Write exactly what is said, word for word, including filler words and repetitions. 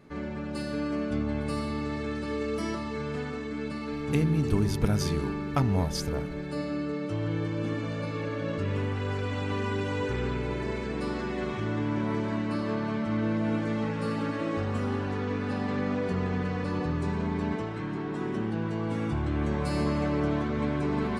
M dois Brasil, a mostra.